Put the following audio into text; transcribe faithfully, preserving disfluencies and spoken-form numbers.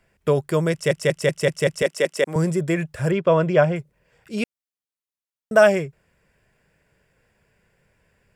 Tokyo में check check check check check check check check मुंहिंजी दिलि ठरी पवंदी आहे। इहो आहे।